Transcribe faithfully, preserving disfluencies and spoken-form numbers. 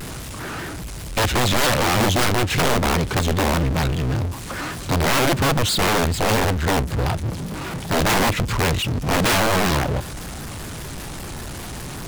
If he's right, why is that we feel about it? Because you don't want anybody to know. The only purpose there is they have a drug problem. They don't want to prison. They don't want to